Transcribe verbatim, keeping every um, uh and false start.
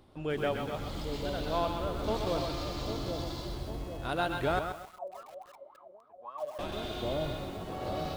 mười đồng rất là ngon, rất là tốt luôn. Alan Gap.